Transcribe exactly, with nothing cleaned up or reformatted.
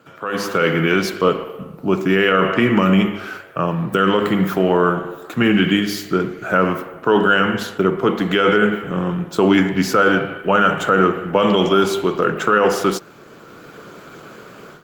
price tag it is, but with the A R P money, um, they're looking for communities that have programs that are put together. Um, so we decided, why not try to bundle this with our trail system?